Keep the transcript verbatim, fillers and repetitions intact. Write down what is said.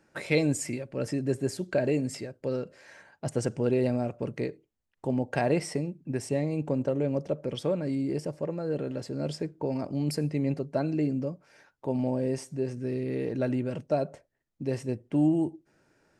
urgencia, por así, desde su carencia, po- hasta se podría llamar, porque como carecen, desean encontrarlo en otra persona y esa forma de relacionarse con un sentimiento tan lindo como es desde la libertad, desde tú.